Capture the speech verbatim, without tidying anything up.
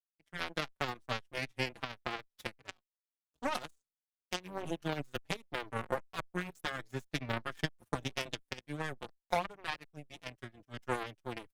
patreon.com slash ragehand high five to check it out. Plus, anyone who joins the paid member or upgrades their existing membership before the end of February will automatically be entered into a drawing to win a